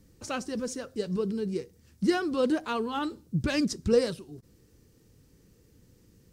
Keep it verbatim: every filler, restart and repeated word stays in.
Start step yeah building it. Yeah build around bench players.